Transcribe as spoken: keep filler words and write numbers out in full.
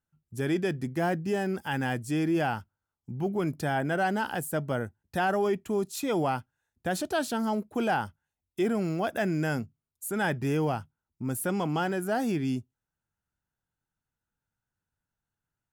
Jaridar The Guardian a Najeriya bugunta na ranar Asabar ta rawaito cewa tashe-tashen hankula irin waɗannan suna da yawa, musamman ma na zahiri.